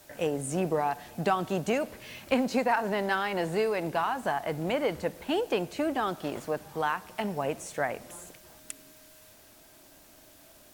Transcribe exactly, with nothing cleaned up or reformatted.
a zebra donkey dupe. In two thousand nine, a zoo in Gaza admitted to painting two donkeys with black and white stripes.